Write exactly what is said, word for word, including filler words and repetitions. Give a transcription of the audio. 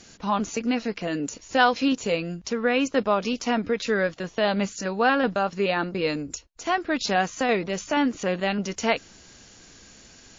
upon significant self-heating, to raise the body temperature of the thermistor well above the ambient temperature so the sensor then detects